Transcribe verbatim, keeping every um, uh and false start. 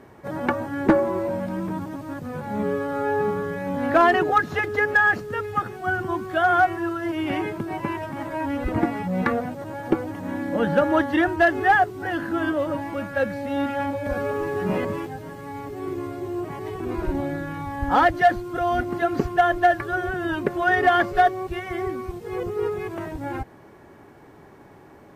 کاڼې غوټ شه چې ناشته په خپل مقام وي او زه مجرم د ذات پرېښلو په تقصیر یم عاجز پروت یم ستا د زلفو حراست کې